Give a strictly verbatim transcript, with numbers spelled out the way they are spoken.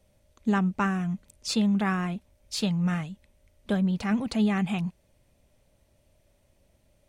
ลำปางเชียงรายเชียงใหม่โดยมีทั้งอุทยานแห่ง